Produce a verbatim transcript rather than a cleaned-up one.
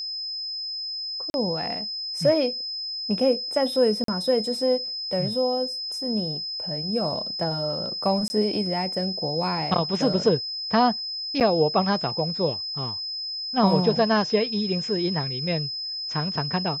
酷哎，所以你可以再说一次嘛？所以就是等于嗯，说是你朋友的公司一直在争国外哦，不是不的。是，他要我帮他找工作啊、哦，那我就在哦那些一零四银行里面常常看到